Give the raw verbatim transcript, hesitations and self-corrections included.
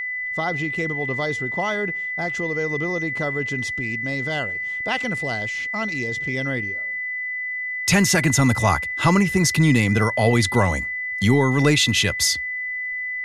five G capable device required. Actual availability, coverage, and speed may vary. Back in a flash on E S P N Radio. Ten seconds on the clock. How many things can you name that are always growing? Your relationships,